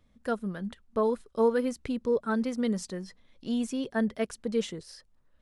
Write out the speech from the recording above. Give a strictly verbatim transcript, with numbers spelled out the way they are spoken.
government, both over his people and his ministers, easy and expeditious.